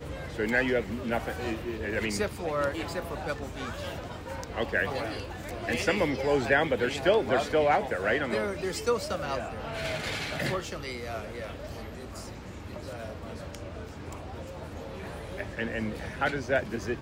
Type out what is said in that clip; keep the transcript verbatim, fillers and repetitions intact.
So now you have nothing. I mean, except for except for Pebble Beach. Okay. Yeah. And some of them closed down, but they're still they're still out there, right? On there, the... There's still some out there. Unfortunately, uh, yeah. It's, it's, uh, and and how does that does it